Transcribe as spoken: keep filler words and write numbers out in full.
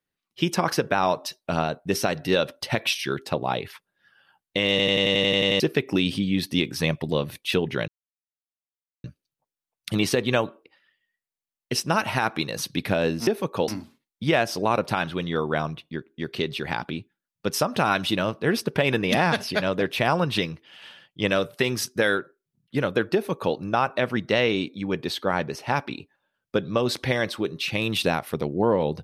he talks about uh, this idea of texture to life. And specifically, he used the example of children. And he said, you know, it's not happiness because difficult. Mm. Yes, a lot of times when you're around your, your kids, you're happy. But sometimes, you know, they're just a pain in the ass. You know, they're challenging, you know, things they're, you know, they're difficult. Not every day you would describe as happy. But most parents wouldn't change that for the world.